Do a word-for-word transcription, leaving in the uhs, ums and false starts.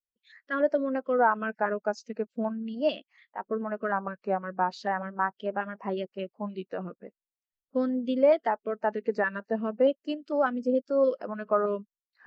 তাহলে তো মনে করো আমার কারো কাছ থেকে ফোন নিয়ে তারপর মনে করো আমাকে আমার বাসায় আমার মাকে বা আমার ভাইয়াকে ফোন দিতে হবে। ফোন দিলে তারপর তাদেরকে জানাতে হবে। কিন্তু আমি যেহেতু মনে করো